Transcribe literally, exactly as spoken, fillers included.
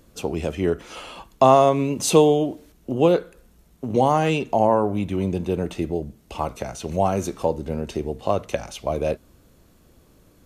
That's what we have here. Um, so what, why are we doing the Dinner Table Podcast? And why is it called the Dinner Table Podcast? Why that?